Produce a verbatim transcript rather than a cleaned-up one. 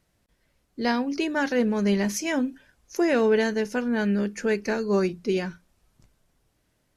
La última remodelación fue obra de Fernando Chueca Goitia.